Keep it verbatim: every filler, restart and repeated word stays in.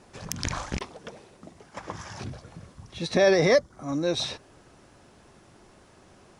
Just had a hit on this